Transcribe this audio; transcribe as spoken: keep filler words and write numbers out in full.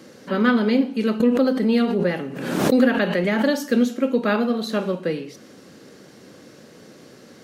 Anava malament i la culpa la tenia el govern, un grapat de lladres que no es preocupava de la sort del país.